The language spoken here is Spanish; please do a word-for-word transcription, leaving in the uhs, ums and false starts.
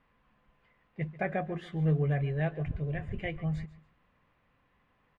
Destaca por su regularidad ortográfica y consistencia.